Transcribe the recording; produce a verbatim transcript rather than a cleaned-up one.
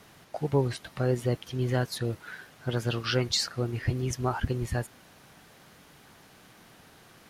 Куба выступает за оптимизацию разоруженческого механизма Организации